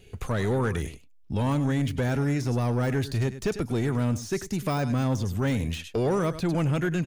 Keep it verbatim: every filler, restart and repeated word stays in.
priority. Long-range batteries allow riders to hit typically around sixty-five miles of range or up to one hundred